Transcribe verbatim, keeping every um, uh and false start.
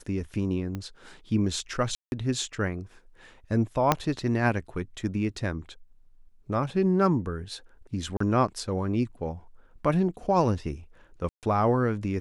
the Athenians, he mistrusted his strength, and thought it inadequate to the attempt. Not in numbers, these were not so unequal, but in quality, the flower of the